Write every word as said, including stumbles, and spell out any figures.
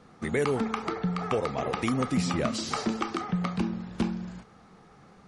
Rivero por Martí Noticias.